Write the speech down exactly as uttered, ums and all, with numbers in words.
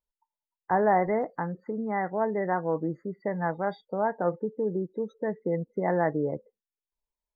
Hala ere, antzina hegoalderago bizi zen arrastoak aurkitu dituzte zientzialariek.